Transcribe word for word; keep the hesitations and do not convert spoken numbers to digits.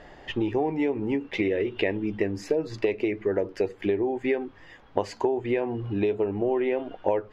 Nihonium nuclei can be themselves decay products of flerovium, moscovium, livermorium, or